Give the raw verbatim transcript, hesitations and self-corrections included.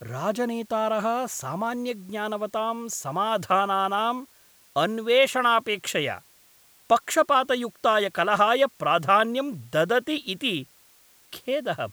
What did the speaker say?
राजनेतारः सामान्यज्ञानवतां समाधानानाम् अन्वेषणापेक्षया पक्षपातयुक्ताय कलहाय प्राधान्यं ददति इति खेदः।